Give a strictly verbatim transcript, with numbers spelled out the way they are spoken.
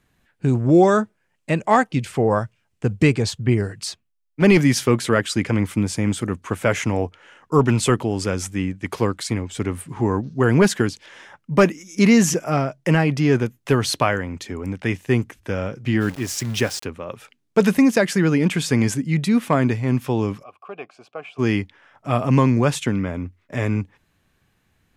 who wore and argued for the biggest beards. Many of these folks are actually coming from the same sort of professional urban circles as the the clerks, you know, sort of who are wearing whiskers. But it is uh, an idea that they're aspiring to and that they think the beard is suggestive of. But the thing that's actually really interesting is that you do find a handful of, of critics, especially uh, among Western men. And